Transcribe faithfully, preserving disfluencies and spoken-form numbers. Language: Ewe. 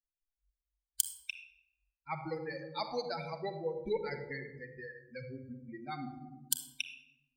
Ablɔɖe abodahabɔbɔ do agbe geɖe le hoʋiʋli la me.